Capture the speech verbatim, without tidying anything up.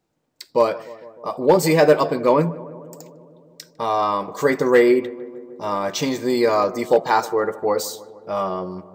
But uh, once he had that up and going, um, create the raid, uh, change the uh, default password, of course. Um,